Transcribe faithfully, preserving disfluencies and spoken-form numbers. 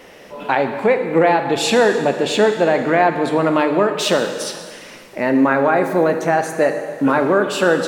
I quick grabbed a shirt, but the shirt that I grabbed was one of my work shirts. And my wife will attest that my work shirts